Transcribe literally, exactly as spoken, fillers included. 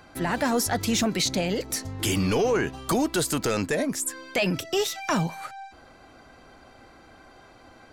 Lagerhaus Punkt at schon bestellt? Genol, gut, dass du dran denkst. Denk ich auch.